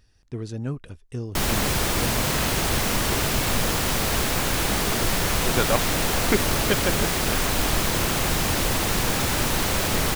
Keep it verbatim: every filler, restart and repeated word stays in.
There was a note of ill humor. Is dat af?